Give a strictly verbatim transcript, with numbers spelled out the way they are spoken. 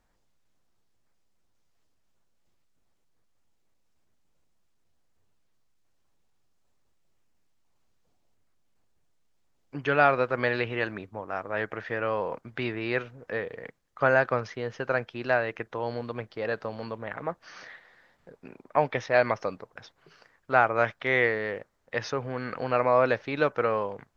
Yo la verdad también elegiría el mismo, la verdad yo prefiero vivir eh, con la conciencia tranquila de que todo el mundo me quiere, todo el mundo me ama, aunque sea el más tonto, pues. La verdad es que eso es un, un arma de doble filo, pero